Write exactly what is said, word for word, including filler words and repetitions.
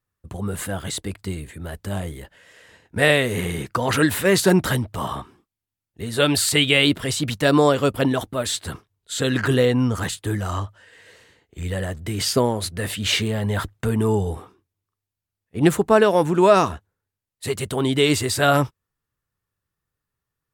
pour me faire respecter vu ma taille. Mais quand je le fais, ça ne traîne pas. Les hommes s'égayent précipitamment et reprennent leur poste. Seul Glenn reste là. Il a la décence d'afficher un air penaud. « Il ne faut pas leur en vouloir. C'était ton idée, c'est ça ?»